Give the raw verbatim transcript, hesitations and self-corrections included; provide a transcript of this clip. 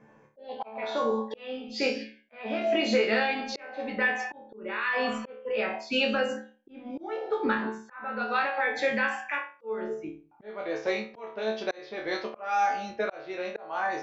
Cachorro quente, é, refrigerante, atividades culturais, recreativas e muito mais. Sábado agora a partir das quatorze. Bem, Vanessa, é importante, né, esse evento para interagir ainda mais